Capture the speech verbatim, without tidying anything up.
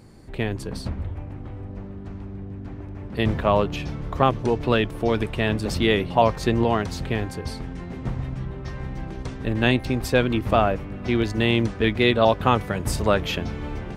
Kansas. In college, Cromwell played for the Kansas Jayhawks in Lawrence, Kansas. In nineteen seventy-five, he was named Big eight All-Conference selection.